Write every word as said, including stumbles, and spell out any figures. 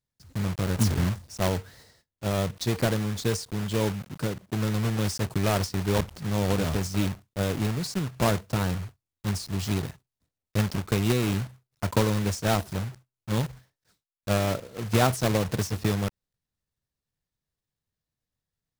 spun împărățile. Mm-hmm. Sau uh, cei care muncesc un job, că, cum îl numim noi secular, să de opt nouă ore da. pe zi, uh, ei nu sunt part-time în slujire. Pentru că ei, acolo unde se află, nu? Uh, viața lor trebuie să fie o